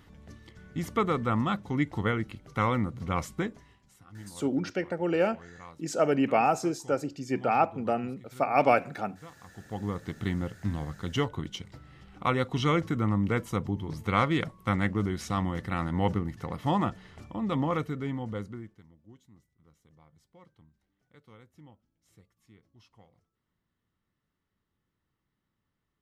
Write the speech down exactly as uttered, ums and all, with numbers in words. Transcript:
So unspektakulär ist aber die Basis, dass ich diese Daten dann verarbeiten kann. Ali ako želite da nam deca budu zdravija, da ne gledaju samo ekrane mobilnih telefona, onda morate da im obezbedite mogućnost da se bave sportom. Eto, recimo, sekcije u školama.